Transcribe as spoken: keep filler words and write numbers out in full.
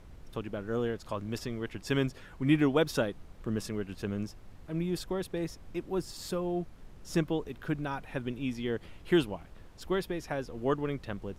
I told you about it earlier. It's called Missing Richard Simmons. We needed a website for Missing Richard Simmons. I'm going to use Squarespace. It was so simple. It could not have been easier. Here's why. Squarespace has award-winning templates